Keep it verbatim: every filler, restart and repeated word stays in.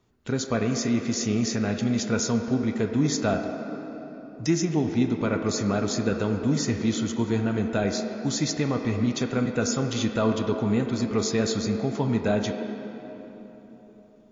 Transparência e eficiência na administração pública do Estado. Desenvolvido para aproximar o cidadão dos serviços governamentais, o sistema permite a tramitação digital de documentos e processos em conformidade